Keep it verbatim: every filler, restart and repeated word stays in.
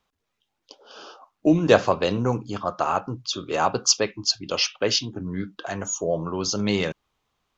Um der Verwendung ihrer Daten zu Werbezwecken zu widersprechen, genügt eine formlose Mail.